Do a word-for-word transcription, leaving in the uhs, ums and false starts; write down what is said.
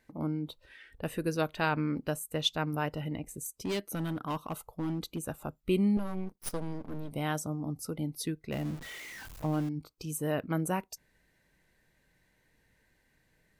und dafür gesorgt haben, dass der Stamm weiterhin existiert, sondern auch aufgrund dieser Verbindung zum Universum und zu den Zyklen. Und diese, man sagt,